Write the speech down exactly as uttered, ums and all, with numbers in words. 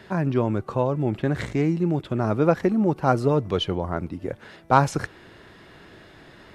انجام کار ممکنه خیلی متنوع و خیلی متضاد باشه با هم دیگه. بحث